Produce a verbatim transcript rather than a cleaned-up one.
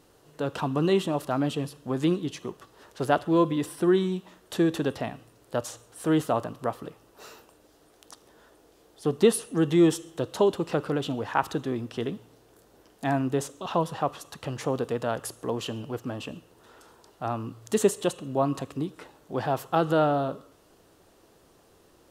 the combination of dimensions within each group. So that will be three, two to the ten. That's three thousand, roughly. So this reduced the total calculation we have to do in Keeling. And this also helps to control the data explosion we've mentioned. Um, this is just one technique. We have other